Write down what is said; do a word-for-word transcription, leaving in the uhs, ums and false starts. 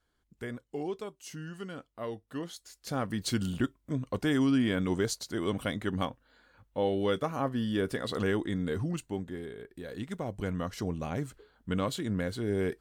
Den otteogtyvende august tager vi til Lygten, og det er ude i Nordvest, det er ude omkring København. Og øh, der har vi tænkt os at lave en øh, hulsbunke, ja, ikke bare Brian Mørk Show live, men også en masse